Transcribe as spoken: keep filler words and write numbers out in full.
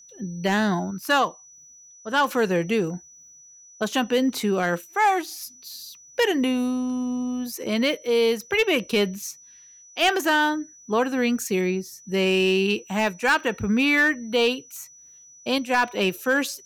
down. So, without further ado, let's jump into our first bit of news, and it is pretty big, kids. Amazon Lord of the Rings series. They have dropped a premiere date and dropped a first